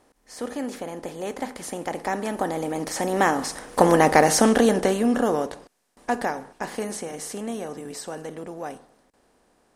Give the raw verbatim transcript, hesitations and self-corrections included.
Surgen diferentes letras que se intercambian con elementos animados, como una cara sonriente y un robot. A C A U, Agencia de Cine y Audiovisual del Uruguay.